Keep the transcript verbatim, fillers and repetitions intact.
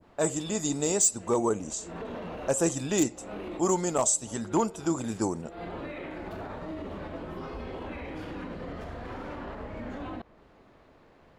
Agellid inna-as deg wawal-is: a tagellid, ur umineɣ s tgeldunt d ugeldun.